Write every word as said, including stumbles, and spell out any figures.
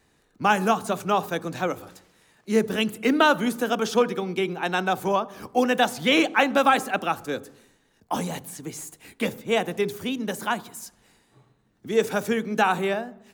My Lords of Norfolk und Hereford, ihr bringt immer wüstere Beschuldigungen gegeneinander vor, ohne dass je ein Beweis erbracht wird. Euer Zwist gefährdet den Frieden des Reiches. Wir verfügen daher,